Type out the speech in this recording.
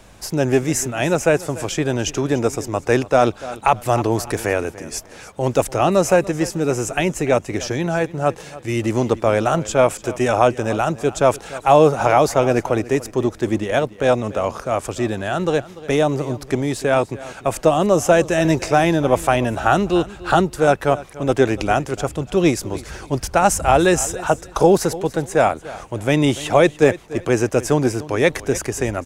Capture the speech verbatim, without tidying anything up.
Denn wir wissen einerseits von verschiedenen Studien, dass das Martelltal abwanderungsgefährdet ist. Und auf der anderen Seite wissen wir, dass es einzigartige Schönheiten hat, wie die wunderbare Landschaft, die erhaltene Landwirtschaft, auch herausragende Qualitätsprodukte wie die Erdbeeren und auch äh, verschiedene andere Beeren- und Gemüsearten. Auf der anderen Seite einen kleinen, aber feinen Handel, Handwerker und natürlich Landwirtschaft und Tourismus. Und das alles hat großes Potenzial. Und wenn ich heute die Präsentation dieses Projektes gesehen habe,